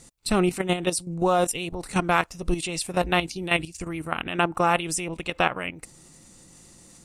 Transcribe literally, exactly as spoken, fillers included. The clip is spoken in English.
Tony Fernandez was able to come back to the Blue Jays for that nineteen ninety-three run, and I'm glad he was able to get that ring.